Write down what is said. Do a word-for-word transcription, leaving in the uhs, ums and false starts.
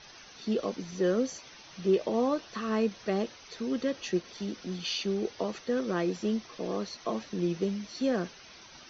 he observes they all tie back to the tricky issue of the rising cost of living here.